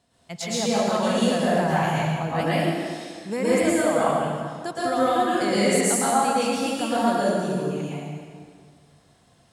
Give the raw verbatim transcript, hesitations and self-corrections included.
Actually, about one year time, alright? Where is the problem? The problem is about देखिए कहाँ गलती हुई है.